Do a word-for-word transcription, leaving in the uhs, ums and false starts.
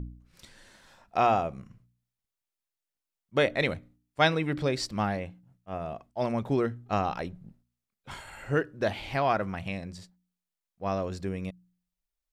Um, but anyway, finally replaced my uh, all-in-one cooler. Uh, I hurt the hell out of my hands while I was doing it.